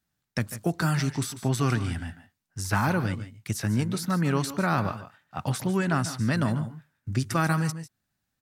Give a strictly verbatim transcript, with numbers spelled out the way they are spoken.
tak v okamžiku spozornieme. Zároveň, keď sa niekto s nami rozpráva a oslovuje nás menom, vytvárame